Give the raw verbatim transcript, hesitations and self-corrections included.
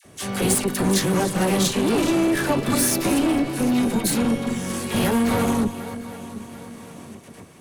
Приспетушила тихо, пусть спит, не буди. Я